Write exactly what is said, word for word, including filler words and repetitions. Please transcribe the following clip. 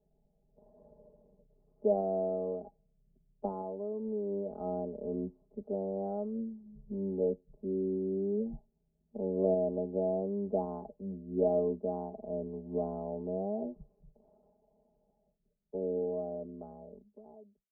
So follow me on Instagram, Nikki Lanigan dot yoga and wellness, or my website.